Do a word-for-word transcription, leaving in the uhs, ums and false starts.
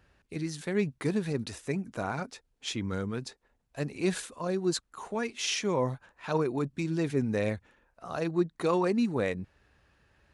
"It is very good of him to think that," she murmured, "and if I was quite sure how it would be living there, I would go anywhen."